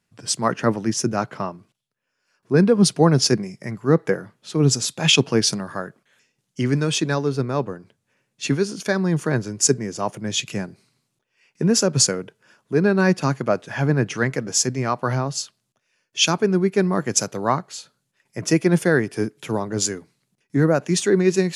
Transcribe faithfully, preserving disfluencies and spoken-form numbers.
the smart travelista dot com. Linda was born in Sydney and grew up there, so it is a special place in her heart. Even though she now lives in Melbourne, she visits family and friends in Sydney as often as she can. In this episode, Linda and I talk about having a drink at the Sydney Opera House, shopping the weekend markets at the Rocks, and taking a ferry to Taronga Zoo. You hear about these three amazing experiences